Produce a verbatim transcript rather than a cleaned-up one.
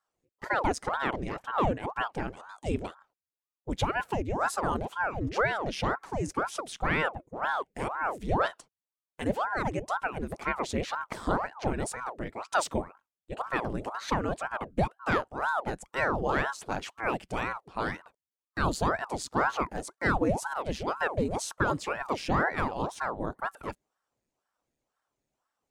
Pearl has come out in the afternoon and broke down in the evening. Whichever feed you listen on, if you're enjoying the show, please go subscribe, rate, and review it. And if you want to get deeper into the conversation, come and join us in the Breakers Discord. You can find the link in the show notes at bit.ly, that's L-Y slash breakdown pod. Also, a disclosure, as always, in addition to them being a sponsor of the show, I also work with